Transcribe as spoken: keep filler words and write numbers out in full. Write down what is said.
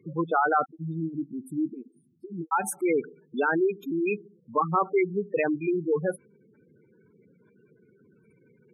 भूचाल आते हैं हमारी पृथ्वी पे, तो मार्स के यानी कि वहां पे भी ट्रेम्बलिंग जो है